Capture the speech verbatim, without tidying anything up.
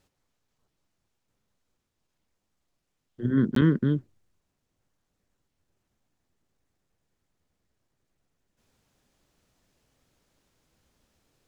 م- م- م.